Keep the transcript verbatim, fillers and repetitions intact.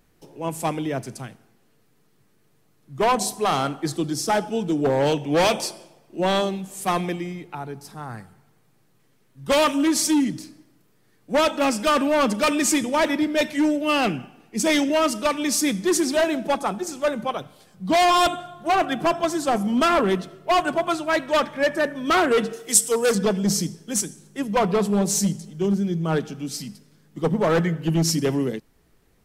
one family at a time. God's plan is to disciple the world, what? One family at a time. Godly seed. What does God want? Godly seed. Why did he make you one? He said he wants godly seed. This is very important. This is very important. God, one of the purposes of marriage, one of the purposes why God created marriage is to raise godly seed. Listen, if God just wants seed, he doesn't need marriage to do seed. Because people are already giving seed everywhere.